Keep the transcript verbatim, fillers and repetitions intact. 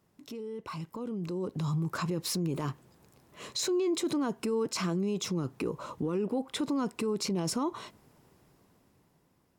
길 발걸음도 너무 가볍습니다. 숭인초등학교, 장위중학교, 월곡초등학교 지나서